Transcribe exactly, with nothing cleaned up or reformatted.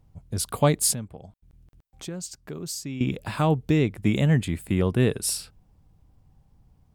is quite simple. Just go see how big the energy field is.